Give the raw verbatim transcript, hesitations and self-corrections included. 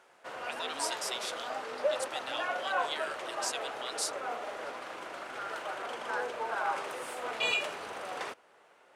I thought it was sensational. It's been now one year and seven months.